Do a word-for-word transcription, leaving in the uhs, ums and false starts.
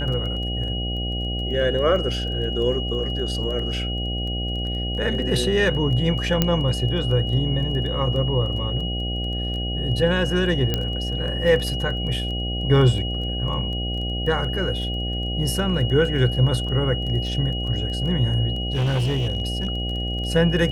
nerede var artık yani. Yani vardır. E, doğru doğru diyorsun, vardır. Ve bir de şeye, bu giyim kuşamdan bahsediyoruz da giyinmenin de bir adabı var malum. E, cenazelere geliyorlar mesela. Hepsi takmış gözlük böyle, tamam mı? Ya arkadaş, insanla göz göze temas kurarak iletişim kuracaksın değil mi? Yani bir cenazeye gelmişsin. Sen direkt